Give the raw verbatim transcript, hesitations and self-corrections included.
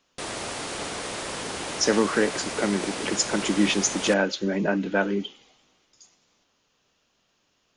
Several critics have commented that his contributions to jazz remain undervalued.